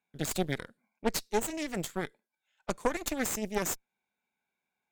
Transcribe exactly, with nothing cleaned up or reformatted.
distributor, which isn't even true. According to a C V S